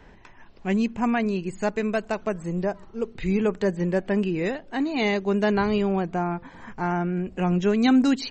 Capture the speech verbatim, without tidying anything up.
Ani pamani ki sapemba takpa zinda phi lopta zinda tangi ye ani gonda nang yong wada um rangjo nyamdu